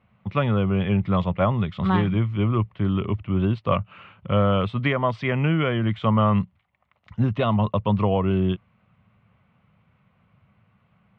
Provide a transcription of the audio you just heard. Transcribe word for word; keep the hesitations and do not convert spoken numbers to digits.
Och så länge är det inte lönsamt än liksom. Så det, det, det är väl upp till, upp till bevis där. Uh, så det man ser nu är ju liksom en lite grann att man drar i